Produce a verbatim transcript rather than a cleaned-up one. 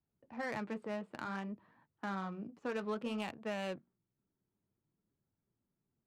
her emphasis on um, sort of looking at the